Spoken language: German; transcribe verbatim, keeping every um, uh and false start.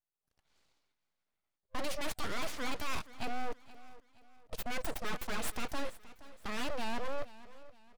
Und ich möchte auch weiter, ähm, ich nenne es jetzt mal Prostata, wahrnehmen,